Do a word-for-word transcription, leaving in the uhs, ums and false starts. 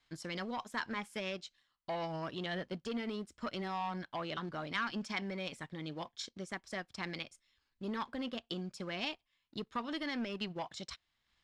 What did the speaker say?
answering a WhatsApp message, or, you know, that the dinner needs putting on, or you're, I'm going out in ten minutes, I can only watch this episode for ten minutes. You're not going to get into it. You're probably going to maybe watch a